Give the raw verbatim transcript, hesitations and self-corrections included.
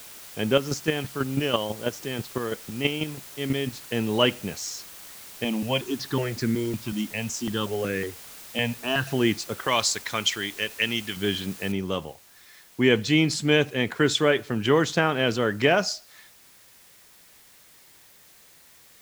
And doesn't stand for nil. That stands for name, image, and likeness, and what it's going to mean to the N C double A and athletes across the country at any division, any level. We have Gene Smith and Chris Wright from Georgetown as our guests.